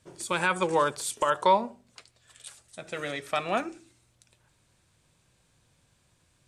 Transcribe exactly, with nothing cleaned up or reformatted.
So I have the word sparkle. That's a really fun one.